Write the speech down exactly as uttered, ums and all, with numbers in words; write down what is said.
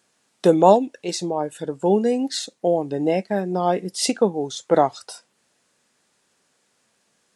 De man is mei ferwûnings oan de nekke nei it sikehûs brocht.